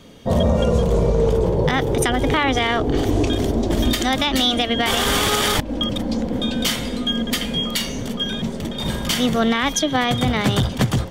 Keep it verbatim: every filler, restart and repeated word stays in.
Oh, it sounds like the power's out. Know what that means, everybody. We will not survive the night.